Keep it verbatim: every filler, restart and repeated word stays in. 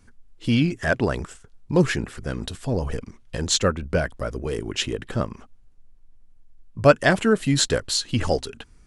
He, at length, motioned for them to follow him and started back by the way which he had come. But after a few steps he halted,